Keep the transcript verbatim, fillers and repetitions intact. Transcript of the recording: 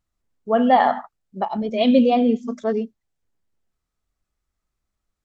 ولا بقى متعمل يعني الفترة دي؟